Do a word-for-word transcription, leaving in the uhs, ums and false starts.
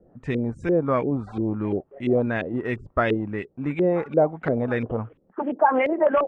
thengiselwa uZulu iyona iexpire like la kukhangela ini khona sikhangele lo